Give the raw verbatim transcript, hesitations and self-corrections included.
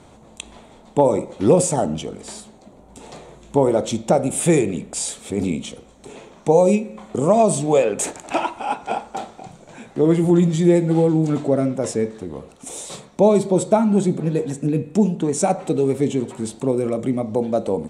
poi Los Angeles, poi la città di Phoenix, Fenice, poi Roswell, dove ci fu l'incidente con l'uno nel quarantasette, poi spostandosi nel, nel punto esatto dove fecero esplodere la prima bomba atomica.